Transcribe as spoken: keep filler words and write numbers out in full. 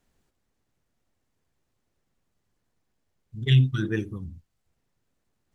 बिल्कुल बिल्कुल।